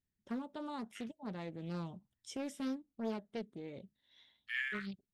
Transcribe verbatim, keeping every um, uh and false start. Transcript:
たまたま次のライブの抽選をやってて、で